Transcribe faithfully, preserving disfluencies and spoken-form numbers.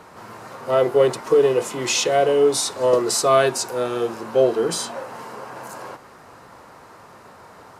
I'm going to put in a few shadows on the sides of the boulders.